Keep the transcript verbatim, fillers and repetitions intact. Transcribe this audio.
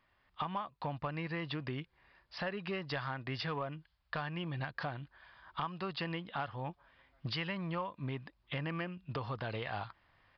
ᱟᱢᱟᱜ ᱠᱳᱢᱯᱟᱱᱤ ᱨᱮ ᱡᱩᱫᱤ ᱥᱟᱹᱨᱤᱜᱮ ᱡᱟᱦᱟᱱ ᱨᱤᱡᱷᱟᱹᱣᱟᱱ ᱠᱟᱹᱦᱱᱤ ᱢᱮᱱᱟᱜ ᱠᱷᱟᱱ ᱟᱢ ᱫᱚ ᱡᱟᱹᱱᱤᱡ ᱟᱨᱦᱚᱸ ᱡᱮᱞᱮᱧ ᱧᱚᱜ ᱢᱤᱫ ᱮᱱᱮᱢᱮᱢ ᱫᱚᱦᱚ ᱫᱟᱲᱮᱭᱟᱜᱼᱟ᱾